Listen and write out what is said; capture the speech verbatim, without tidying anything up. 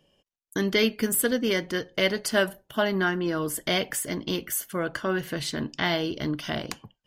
Indeed, consider the ad- additive polynomials x and x for a coefficient a in K.